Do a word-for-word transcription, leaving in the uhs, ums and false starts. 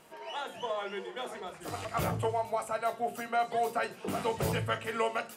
Merci, merci. Alors, toi, moi, ça n'a pas fait mes bons tailles. Donc, j'ai fait kilomètres.